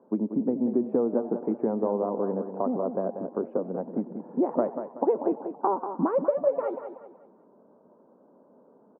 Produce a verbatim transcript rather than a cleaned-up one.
we can keep making good shows. That's what Patreon's all about. We're going to talk yeah. about that in the first show of the next season. Yeah. Right. Okay, wait, wait. Uh, my favorite guy.